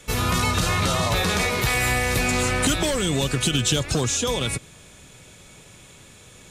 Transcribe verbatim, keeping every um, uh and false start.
Good morning. Welcome to the Jeff Porsche Show. And if